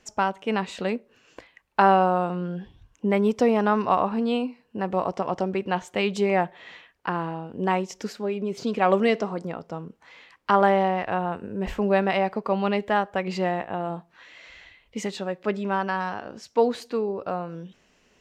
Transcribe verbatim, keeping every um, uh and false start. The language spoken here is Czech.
zpátky našli. Um, není to jenom o ohni, nebo o tom, o tom být na stage a, a najít tu svoji vnitřní královnu, je to hodně o tom. Ale uh, my fungujeme i jako komunita, takže uh, když se člověk podívá na spoustu um,